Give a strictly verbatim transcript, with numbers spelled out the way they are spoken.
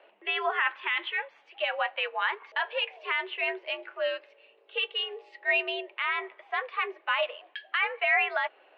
They will have tantrums to get what they want. A pig's tantrums includes kicking, screaming, and sometimes biting. I'm very lucky.